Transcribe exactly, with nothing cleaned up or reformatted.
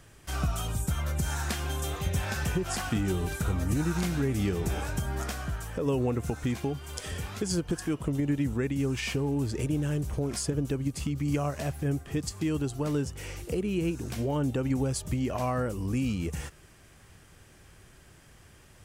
Pittsfield Community Radio. Hello, wonderful people. This is a Pittsfield Community Radio Show's eighty-nine point seven W T B R F M Pittsfield, as well as eighty-eight point one W S B R Lee.